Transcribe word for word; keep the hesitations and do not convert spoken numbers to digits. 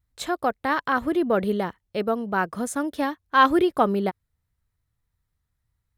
ଗଛକଟା ଆହୁରି ବଢ଼ିଲା, ଏବଂ ବାଘ ସଂଖ୍ୟା ଆହୁରି କମିଲା ।